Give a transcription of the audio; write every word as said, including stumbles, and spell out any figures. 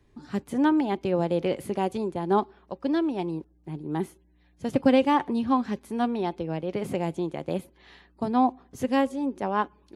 初宮と呼ばれる菅神社の奥宮になります。そしてこれが日本初宮と言われる菅神社です。この菅神社は